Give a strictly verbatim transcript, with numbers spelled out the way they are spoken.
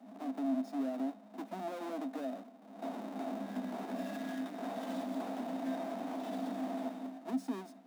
people in Seattle, if you know where to go. This is